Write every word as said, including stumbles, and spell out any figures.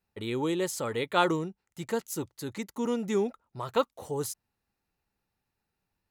गाडयेवयले सडे काडून तिका चकचकीत करून दिवंक म्हाका खोस